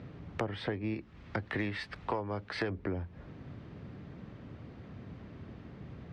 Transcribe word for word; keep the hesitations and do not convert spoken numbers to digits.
per seguir a Crist com a exemple.